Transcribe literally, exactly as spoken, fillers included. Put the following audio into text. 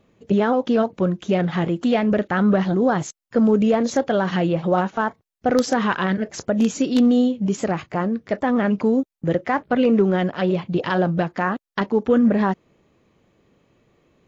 Piao Kiok pun kian hari kian bertambah luas. Kemudian setelah ayah wafat, perusahaan ekspedisi ini diserahkan ke tanganku. Berkat perlindungan ayah di alam baka, aku pun berhasil